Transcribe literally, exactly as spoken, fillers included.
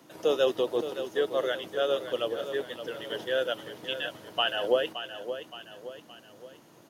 Actos de autoconstrucción organizados en colaboración entre universidades de Argentina, Paraguay, Paraguay, Paraguay, Paraguay.